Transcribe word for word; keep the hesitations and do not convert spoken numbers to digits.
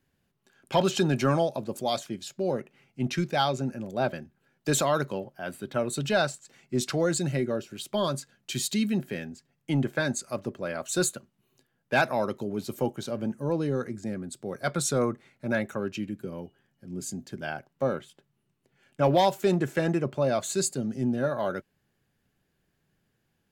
Published in the Journal of the Philosophy of Sport in two thousand eleven, this article, as the title suggests, is Torres and Hagar's response to Stephen Finn's In Defense of the Playoff System. That article was the focus of an earlier Examine Sport episode, and I encourage you to go and listen to that first. Now, while Finn defended a playoff system in their article,